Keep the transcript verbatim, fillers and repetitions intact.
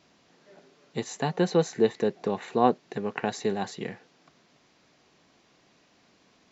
its status was lifted to A flawed democracy last year